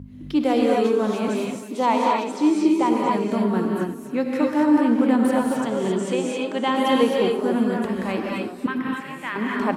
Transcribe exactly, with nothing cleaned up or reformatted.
किदायो गणेश जाय स्रि सितानिजों दंमोन यक्षगान रिंगुदामसाफोरजों मोनसे गोदान जोलैखौ फोरोंनो थाखाय माखासे दान